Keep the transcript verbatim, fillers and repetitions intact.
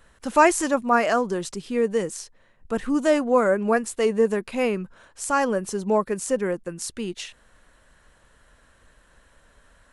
Suffice it of my elders to hear this, but who they were and whence they thither came, silence is more considerate than speech.